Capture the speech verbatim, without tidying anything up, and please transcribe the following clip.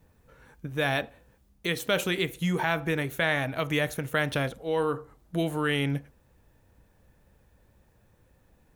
that, especially if you have been a fan of the X-Men franchise or Wolverine,